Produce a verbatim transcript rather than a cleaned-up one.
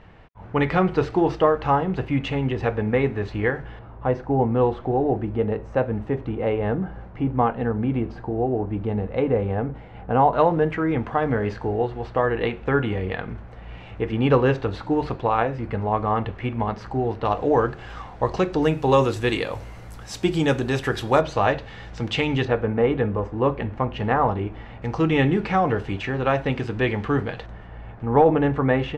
When it comes to school start times, a few changes have been made this year. High school and middle school will begin at seven fifty a m Piedmont Intermediate School will begin at eight a m and all elementary and primary schools will start at eight thirty a m If you need a list of school supplies, you can log on to piedmont schools dot org or click the link below this video. Speaking of the district's website, some changes have been made in both look and functionality, including a new calendar feature that I think is a big improvement. Enrollment information